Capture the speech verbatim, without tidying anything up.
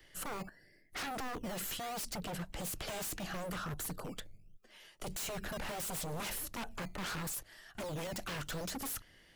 For Handel refused to give up his place behind the harpsichord. The two composers left the opera house and went out onto the